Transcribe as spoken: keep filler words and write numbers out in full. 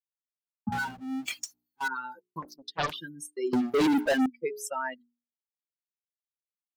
um, uh, consultations, the Baby Bin Curbside